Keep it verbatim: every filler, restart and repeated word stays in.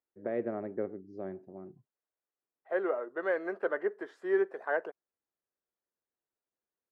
بعيدًا عن الgraphic design طبعًا. حلو أوي، بما إن أنت ما جِبتش سيرة الحاجات ال